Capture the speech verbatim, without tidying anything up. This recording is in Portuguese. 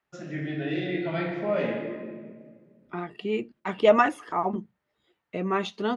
de vida aí, como é que foi? Aqui, aqui é mais calmo, é mais tranquilo.